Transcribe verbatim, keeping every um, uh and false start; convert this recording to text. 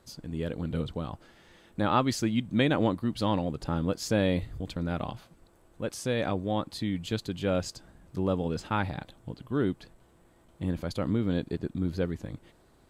in the edit window as well. Now, obviously, you may not want groups on all the time. Let's say, we'll turn that off. Let's say I want to just adjust the level of this hi-hat. Well, it's grouped, and if I start moving it, it, it moves everything.